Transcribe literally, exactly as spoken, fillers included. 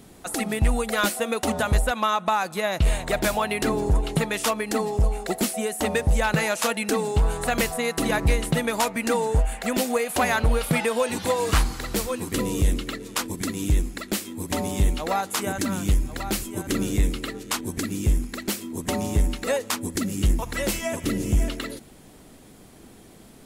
See me new nya se me kuta me se my bag yeah ya pe money no se me show me no ukusie se me pia na ya shodi no se me tete against me hobby no you mo way fire no we free the Holy Ghost the Holy Ghost obiniem obiniem awatiana obiniem obiniem obiniem obiniem obiniem